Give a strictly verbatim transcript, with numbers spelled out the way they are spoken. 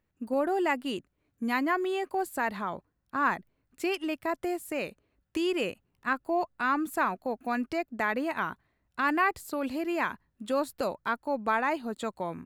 ᱜᱚᱲᱚ ᱞᱟᱹᱜᱤᱫ ᱧᱟᱧᱟᱢᱤᱭᱟᱹ ᱠᱚ ᱥᱟᱨᱦᱟᱣ ᱟᱨ ᱪᱮᱫ ᱞᱮᱠᱟᱛᱮ ᱥᱮ ᱛᱤᱨᱮ ᱟᱠᱚ ᱟᱢ ᱥᱟᱣ ᱠᱚ ᱠᱚᱱᱴᱮᱠᱴ ᱫᱟᱲᱮᱭᱟᱜᱼᱟ, ᱟᱱᱟᱴ ᱥᱚᱞᱦᱮ ᱨᱮᱭᱟᱜ ᱡᱚᱥ ᱫᱚ ᱟᱠᱚ ᱵᱟᱰᱟᱭ ᱦᱚᱪᱚ ᱠᱚᱢ ᱾